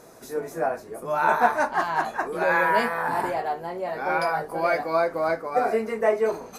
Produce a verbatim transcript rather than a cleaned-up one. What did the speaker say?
後ろ見せたらしいよ。うわーいろいろね、あれやら何やらこれやら怖い怖い怖い怖い。でも全然大丈夫。